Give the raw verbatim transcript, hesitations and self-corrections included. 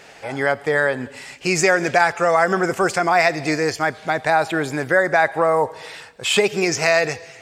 And you're up there, and he's there in the back row. I remember the first time I had to do this. My, my pastor was in the very back row, shaking his head,